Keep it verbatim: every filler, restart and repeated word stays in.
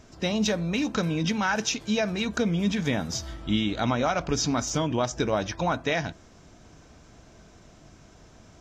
tende a meio caminho de Marte e a meio caminho de Vênus. E a maior aproximação do asteroide com a Terra